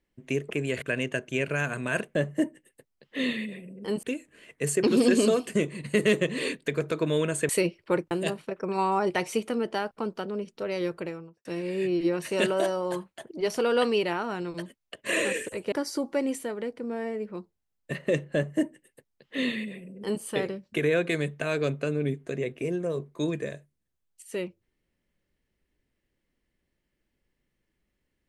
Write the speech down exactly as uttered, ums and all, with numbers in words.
sentir que viaja planeta Tierra a Mar. En- ¿Te- Ese proceso te, te costó como una semana. Sí, porque ando fue como el taxista me estaba contando una historia, yo creo, no sé, y yo hacía lo de, yo solo lo miraba, no, no sé, que nunca supe ni sabré qué me dijo, en serio, Creo que me estaba contando una historia. ¡Qué locura! sí.